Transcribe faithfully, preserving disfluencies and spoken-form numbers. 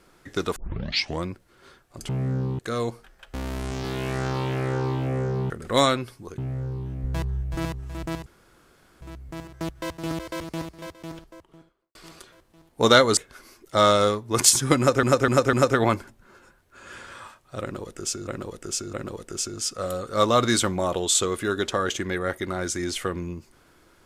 The default one. I'll go. Turn it on. Like. Well, that was. Uh, let's do another, another, another, another one. I don't know what this is. I don't know what this is. I don't know what this is. Uh, a lot of these are models, so if you're a guitarist, you may recognize these from